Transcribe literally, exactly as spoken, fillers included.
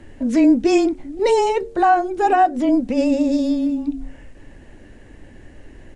Jinping, ni plantera Jinping.